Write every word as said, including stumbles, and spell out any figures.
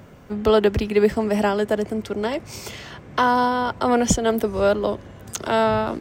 Bylo dobrý, kdybychom vyhráli tady ten turnaj a, a ono se nám to povedlo. A